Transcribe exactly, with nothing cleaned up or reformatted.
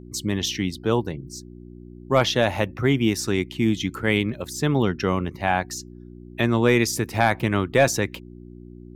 Ministries buildings. Russia had previously accused Ukraine of similar drone attacks, and the latest attack in Odessa